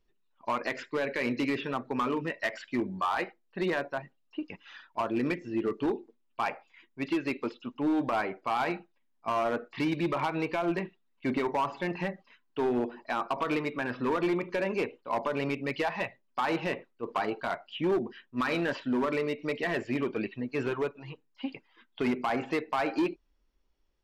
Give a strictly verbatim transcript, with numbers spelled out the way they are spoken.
और x square का integration आपको मालूम है एक्स क्यूब बाय थ्री आता है, ठीक है, और limit zero to pi which is equals to two by pi, और थ्री भी बाहर निकाल दे क्योंकि वो कांस्टेंट है, तो upper limit minus lower limit करेंगे तो अपर लिमिट में क्या है पाई है, तो पाई का क्यूब माइनस लोअर लिमिट में क्या है जीरो, तो लिखने की जरूरत नहीं, ठीक है। तो ये पाई से पाई एक